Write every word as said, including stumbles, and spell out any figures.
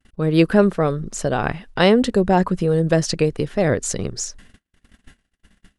"Where do you come from?" said I. "I am to go back with you and investigate the affair, it seems."